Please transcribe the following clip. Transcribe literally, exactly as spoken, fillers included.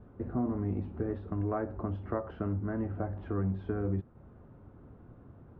The economy is based on light construction, manufacturing, service,